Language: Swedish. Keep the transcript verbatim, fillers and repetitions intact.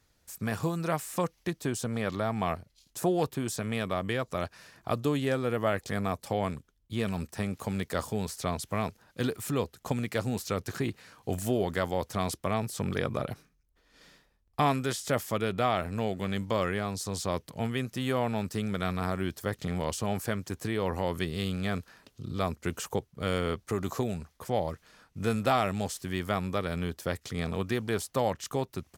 Med hundrafyrtio tusen medlemmar, tvåtusen medarbetare, ja, då gäller det verkligen att ha en genomtänkt kommunikationstransparent, eller förlåt, kommunikationsstrategi och våga vara transparent som ledare. Anders träffade där någon i början som sa att om vi inte gör någonting med den här utvecklingen var, så om femtiotre år har vi ingen lantbruksproduktion kvar. Den där måste vi vända den utvecklingen, och det blev startskottet